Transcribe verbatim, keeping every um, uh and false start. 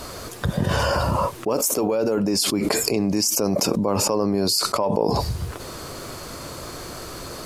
What's the weather this week in distant Bartholomew's Cobble?